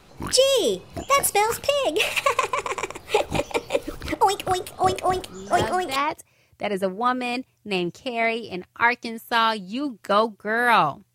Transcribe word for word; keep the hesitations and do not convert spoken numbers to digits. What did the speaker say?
Gee, that smells pig. Oink, oink, oink, oink, oink, oink. That? That is a woman named Carrie in Arkansas. You go, girl.